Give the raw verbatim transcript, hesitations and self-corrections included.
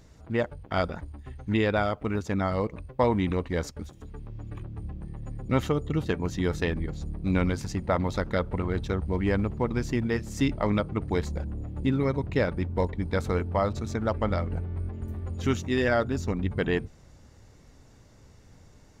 Ada, liderada por el senador Paulino Riascos. Nosotros hemos sido serios, no necesitamos sacar provecho del gobierno por decirle sí a una propuesta y luego quedar de hipócritas o de falsos en la palabra. Sus ideales son diferentes.